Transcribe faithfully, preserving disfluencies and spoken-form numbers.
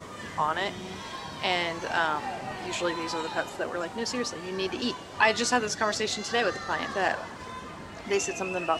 on it. And um, usually these are the pets that were like, no, seriously, you need to eat. I just had this conversation today with a client that they said something about